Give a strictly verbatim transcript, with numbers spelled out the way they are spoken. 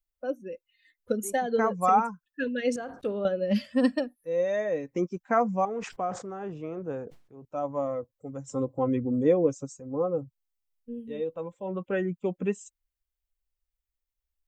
fazer. Quando Tem você é que adolescente, cavar. fica mais à toa, né? É, tem que cavar um espaço na agenda. Eu tava conversando com um amigo meu essa semana, e aí Uhum. eu tava falando pra ele que eu preciso